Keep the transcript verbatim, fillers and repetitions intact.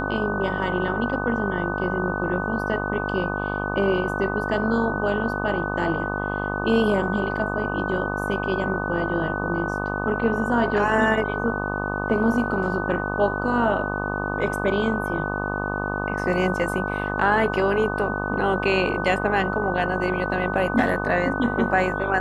en viajar y la única persona en que se me ocurrió fue usted porque eh, estoy buscando vuelos para Italia. Y dije, Angélica fue y yo sé que ella me puede ayudar con esto. Porque usted sabe, yo Ay, con eso tengo así como súper poca experiencia. experiencia, sí. Ay, qué bonito. No, que ya hasta me dan como ganas de ir yo también para Italia otra vez, un país de